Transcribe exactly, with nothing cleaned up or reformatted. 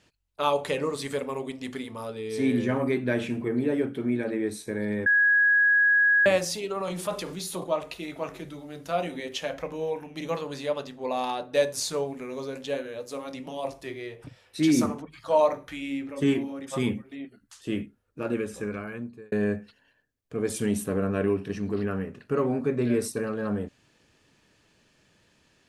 Ah, ok, loro si fermano quindi prima. Sì, diciamo de- che dai cinquemila agli ottomila devi essere... Eh sì, no, no, infatti ho visto qualche, qualche documentario che c'è proprio, non mi ricordo come si chiama, tipo la Dead Zone, una cosa del genere, la zona di morte che ci stanno Sì, pure i corpi, proprio sì, rimangono sì, lì. sì, là deve essere Ok. veramente eh, professionista per andare oltre i cinquemila metri, però comunque devi essere in allenamento.